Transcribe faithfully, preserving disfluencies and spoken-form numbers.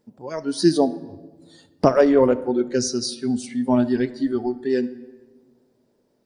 temporaire de ces emplois. Par ailleurs, la Cour de cassation, suivant la directive européenne